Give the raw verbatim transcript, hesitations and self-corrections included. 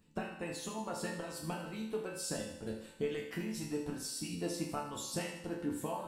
Tanta insomma sembra smarrito per sempre e le crisi depressive si fanno sempre più forti